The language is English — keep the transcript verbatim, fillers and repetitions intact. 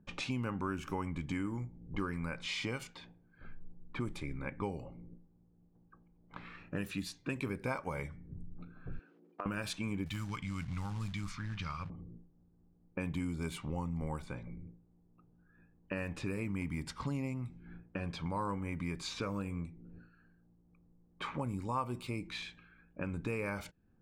team member is going to do during that shift to attain that goal. And if you think of it that way, I'm asking you to do what you would normally do for your job and do this one more thing. And today, maybe it's cleaning, and tomorrow, maybe it's selling twenty lava cakes, and the day after,